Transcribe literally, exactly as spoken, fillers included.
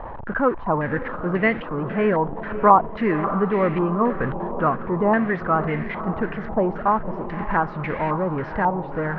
The coach, however, was eventually hailed, brought to, and the door being opened, Doctor Danvers got in and took his place opposite to the passenger already established there.